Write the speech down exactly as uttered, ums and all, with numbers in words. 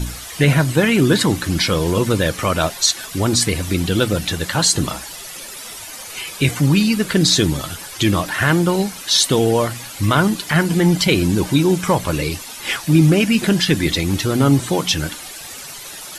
They have very little control over their products once they have been delivered to the customer. If we, the consumer, do not handle, store, mount and maintain the wheel properly, we may be contributing to an unfortunate